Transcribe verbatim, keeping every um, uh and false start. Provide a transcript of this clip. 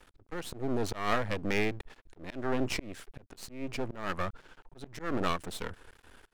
The person whom the Tsar had made commander-in-chief at the siege of Narva was a German officer,